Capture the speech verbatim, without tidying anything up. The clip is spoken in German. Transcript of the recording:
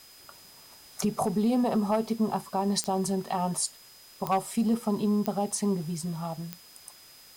Die Probleme im heutigen Afghanistan sind ernst, worauf viele von Ihnen bereits hingewiesen haben.